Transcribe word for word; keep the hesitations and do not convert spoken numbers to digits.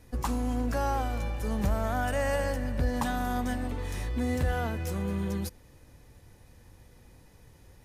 तुम्हारे बिना मैं मेरा तुम